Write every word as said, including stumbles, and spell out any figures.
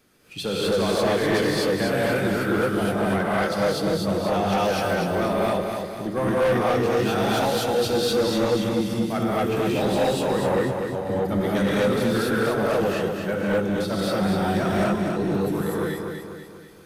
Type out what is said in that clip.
She says, as I saw Jesus, I came in and threw it my eyes, husband, and the house, and well, the growing population also says, my population is also growing, come together, fellowship, and seven, seven, nine, nine,